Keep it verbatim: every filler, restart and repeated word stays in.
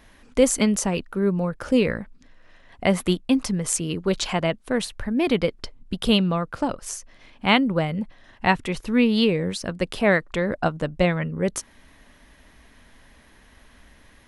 This insight grew more clear as the intimacy which had at first permitted it became more close, and when, after three years of the character of the Baron Ritz